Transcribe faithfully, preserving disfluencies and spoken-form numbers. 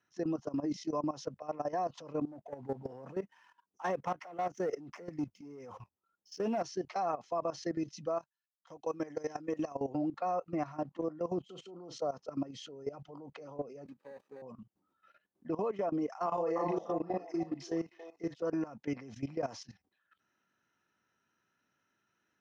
tse motsamaisi wa masepala ya tshwereng mokobabo hore a e phatlalatse ntle le tieho. Sena se tla fa basebetsi ba tlhokomelo ya melao ho nka mehato le ho tsosolosa tsamaiso ya polokeho ya diphoofolo. Le hoja meaho ya dikgomo e ntse e tswela pele Villiers